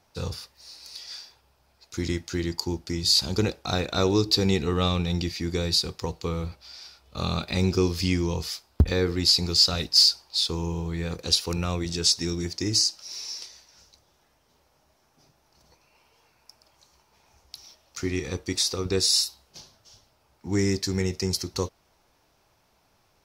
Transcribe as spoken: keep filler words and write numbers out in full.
itself. Pretty pretty cool piece. I'm gonna I, I will turn it around and give you guys a proper uh, angle view of every single sides. So yeah, as for now we just deal with this. Pretty epic stuff. There's way too many things to talk